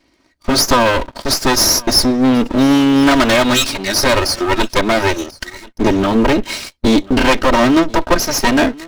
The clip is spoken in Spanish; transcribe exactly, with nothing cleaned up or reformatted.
Justo, justo es, es un- una manera muy ingeniosa de resolver el tema del, del nombre. Y recordando un poco esa escena,